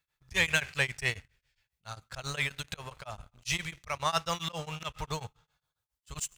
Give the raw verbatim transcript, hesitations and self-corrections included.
బుద్ధి అయినట్లయితే నా కళ్ళ ఎదుట ఒక జీవి ప్రమాదంలో ఉన్నప్పుడు చూస్తూ